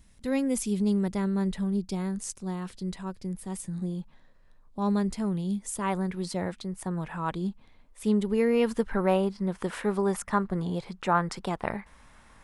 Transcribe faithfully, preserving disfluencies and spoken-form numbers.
During this evening, Madame Montoni danced, laughed, and talked incessantly, while Montoni, silent, reserved, and somewhat haughty, seemed weary of the parade and of the frivolous company it had drawn together.